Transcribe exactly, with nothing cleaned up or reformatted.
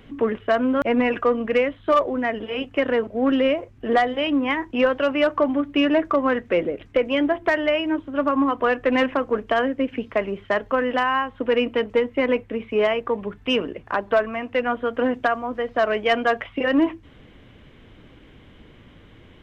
impulsando en el Congreso una ley que regule la leña y otros biocombustibles como el pellet. Teniendo esta ley, nosotros vamos a poder tener facultades de fiscalizar con la Superintendencia de Electricidad y Combustible. Actualmente nosotros estamos desarrollando acciones